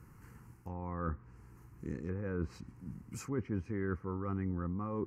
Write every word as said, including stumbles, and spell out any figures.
are, it has switches here for running remote